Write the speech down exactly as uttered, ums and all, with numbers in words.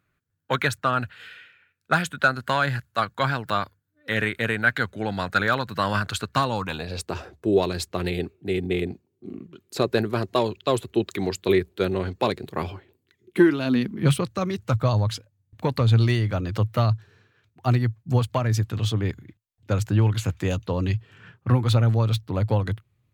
Oikeastaan lähestytään tätä aihetta kahdelta eri, eri näkökulmalta. Eli aloitetaan vähän tuosta taloudellisesta puolesta, niin, niin, niin sä oot tehnyt vähän taustatutkimusta liittyen noihin palkintorahoihin. Kyllä, eli jos ottaa mittakaavaksi kotoisen liigan, niin tota, ainakin vuosi pari sitten tuossa oli tällaista julkista tietoa, niin runkosarjan voitosta tulee kolmekymmentä